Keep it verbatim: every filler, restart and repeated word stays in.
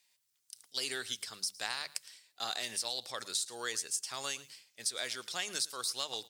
Later, he comes back, uh, and it's all a part of the story as it's telling. And so as you're playing this first level,